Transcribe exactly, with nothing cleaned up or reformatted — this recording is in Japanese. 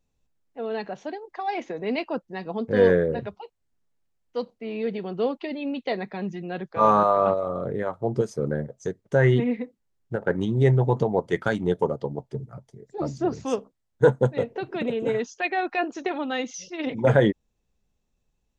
でもなんかそれも可愛いですよね。猫ってなんか本え当、なんかえ。ペットっていうよりも同居人みたいな感じになるから、なんか、ああ、いや、本当ですよね。絶対、ね、なんか人間のこともでかい猫だと思ってるなっていうそう感じです。そうそう。ね、特にね、従う感じでもないし、ない